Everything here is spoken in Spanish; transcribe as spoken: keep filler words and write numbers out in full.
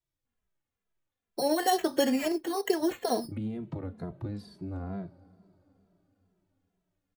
Hola, súper bien, ¿tú? Qué gusto. Bien, por acá pues nada,